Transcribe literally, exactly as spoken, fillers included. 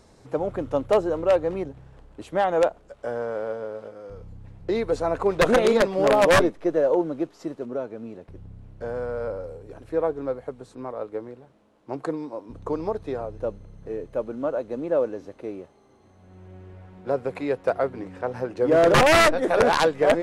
انت ممكن تنتظر امراه جميله، اشمعنى بقى؟ آه ايه بس انا اكون داخليا مرافق كده اول ما جبت سيره امراه جميله كده. آه يعني في راجل ما بيحبش المراه الجميله؟ ممكن تكون مرتي هذه. طب آه طب المراه الجميله ولا الذكيه؟ لا الذكيه تتعبني، خلها الجميله يا راجل خلها على الجميله.